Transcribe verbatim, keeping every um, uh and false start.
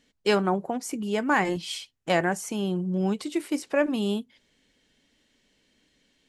eu não conseguia mais. Era assim, muito difícil para mim.